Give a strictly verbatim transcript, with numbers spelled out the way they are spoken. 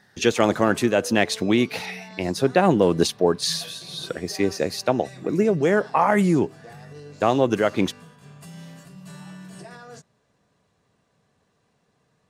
just around the corner too. That's next week. And so download the sports. I see I stumble. Leah, where are you? Download the DraftKings